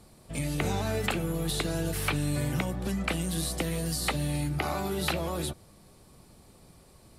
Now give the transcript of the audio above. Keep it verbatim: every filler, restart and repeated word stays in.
You lied through a cellophane, hoping things would stay the same. I was always